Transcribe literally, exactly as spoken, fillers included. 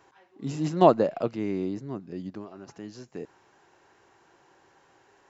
is is not that okay is not that you don't understand is just that